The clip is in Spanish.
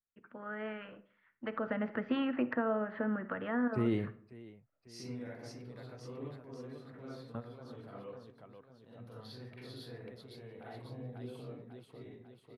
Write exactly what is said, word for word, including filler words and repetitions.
tipo de, de cosa en específico, son muy variados. Sí, Sí, mira, casi, o sea, todos los poderes son relacionados con el calor. Entonces, ¿qué sucede? Eh, hay como un dios solar